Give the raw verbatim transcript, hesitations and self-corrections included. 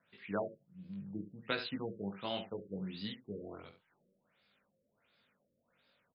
Et puis là, depuis pas si longtemps que ça, en fait, la musique, euh,